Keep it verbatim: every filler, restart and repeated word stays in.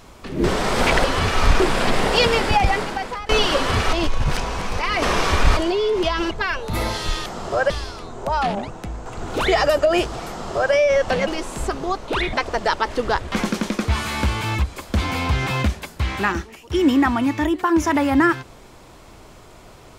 Ini dia yang kita cari. Nih, guys, ini yang sang. Wow, dia agak geli. Ore, ternyata disebut kita terdapat juga. Nah, ini namanya tari pangsa, Dayana.